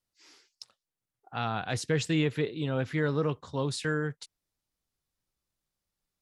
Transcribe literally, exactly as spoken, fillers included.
uh, especially if it, you know, if you're a little closer